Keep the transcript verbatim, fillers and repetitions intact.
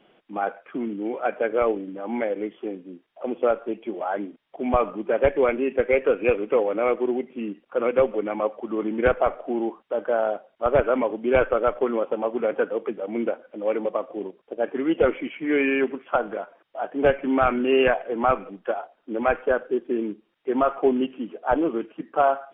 matunhu atakahwina mumaelections amusi thirty-one kumaguta akati wandei takaita zviya zvoita vana vakuru kuti kana vaida kugona makudo rimira pakuru, saka vakazama kubira sakakoniwa samakudo anotadza kupedza munda kana warima pakuru. Saka tiri kuita ushushu iyoyo yokutsvaga atingati mameya emaguta nemachapeseni emakomiti anozotipa